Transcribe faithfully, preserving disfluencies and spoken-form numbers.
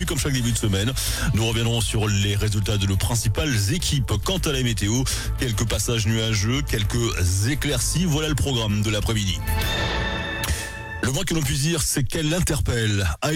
Comme chaque début de semaine, nous reviendrons sur les résultats de nos principales équipes. Quant à la météo, quelques passages nuageux, quelques éclaircies. Voilà le programme de l'après-midi. Le moins que l'on puisse dire, c'est qu'elle l'interpelle.